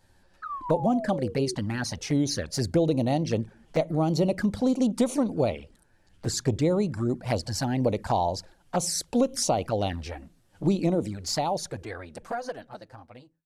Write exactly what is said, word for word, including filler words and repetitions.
But one company based in Massachusetts is building an engine that runs in a completely different way. The Scuderi Group has designed what it calls a split-cycle engine. We interviewed Sal Scuderi, the president of the company.